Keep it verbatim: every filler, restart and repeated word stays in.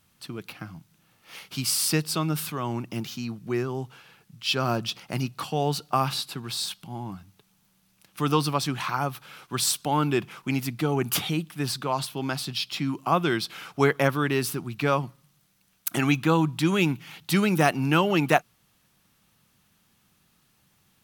to account. He sits on the throne and he will judge, and he calls us to respond. For those of us who have responded, we need to go and take this gospel message to others wherever it is that we go. And we go doing, doing that, knowing that